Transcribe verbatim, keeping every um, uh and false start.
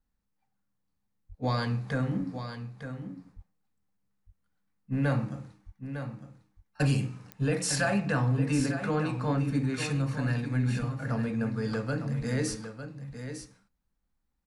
quantum, quantum number, number. Again, let's Again, write down let's the electronic down configuration the of an element with an atomic number eleven. That is, that is